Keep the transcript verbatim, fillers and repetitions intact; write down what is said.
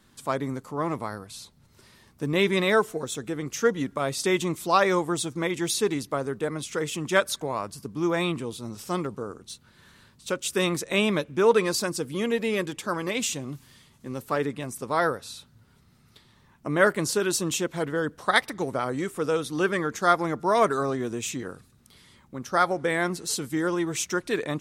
fighting the coronavirus. The Navy and Air Force are giving tribute by staging flyovers of major cities by their demonstration jet squads, the Blue Angels and the Thunderbirds. Such things aim at building a sense of unity and determination in the fight against the virus. American citizenship had very practical value for those living or traveling abroad earlier this year. When travel bans severely restricted entry